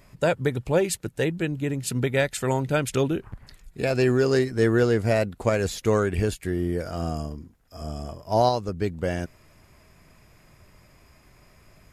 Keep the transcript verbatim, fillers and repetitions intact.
that big a place, but they'd been getting some big acts for a long time, still do. Yeah, they really they really have had quite a storied history. Um, uh, all the big bands.